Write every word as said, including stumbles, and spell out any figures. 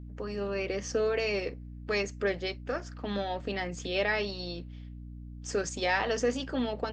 podido ver es sobre, pues, proyectos como financiera y social, o sea, así como